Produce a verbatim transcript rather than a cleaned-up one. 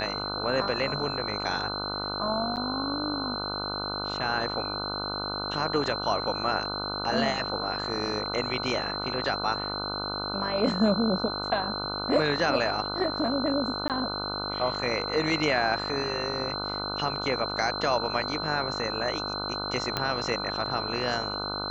ผมก็เลยไปเล่นหุ้นอเมริกาอ๋อใช่ผมถ้าดูจากพอร์ตผมอ่ะอันแรกผมอ่ะคือ Nvidia พี่รู้จักปะไม่รู้จ้ะไม่รู้จักเลยเหรอไม่รู้จักโอเค Nvidia คือทำเกี่ยวกับการ์ดจอประมาณ ยี่สิบห้าเปอร์เซ็นต์ และอีกอีก เจ็ดสิบห้าเปอร์เซ็นต์ เนี่ยเขาทำเรื่อง